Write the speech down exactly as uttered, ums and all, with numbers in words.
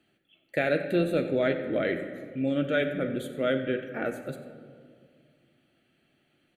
Characters are quite wide. Monotype have described it as a